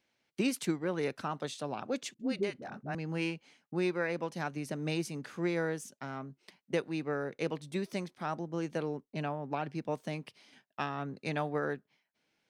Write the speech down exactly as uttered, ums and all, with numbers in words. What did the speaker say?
these two really accomplished a lot, which we did. Yeah. I mean, we we were able to have these amazing careers, um, that we were able to do things probably that, you know, a lot of people think, um, you know, we're